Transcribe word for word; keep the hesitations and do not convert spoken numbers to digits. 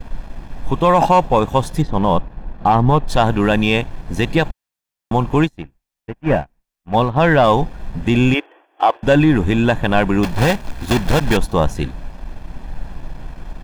সোতৰশ পঁয়ষষ্ঠি চনত আহমদ শ্বাহ দুৰাণীয়ে যেতিয়া আক্ৰমণ কৰিছিল তেতিয়া মলহাৰ ৰাও দিল্লীত আবদালি ৰোহিল্লা সেনাৰ বিৰুদ্ধে যুদ্ধত ব্যস্ত আছিল।